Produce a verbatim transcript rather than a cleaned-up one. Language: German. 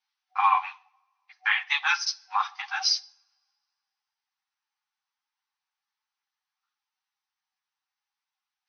Ähm, gefällt dir das? Macht dir das?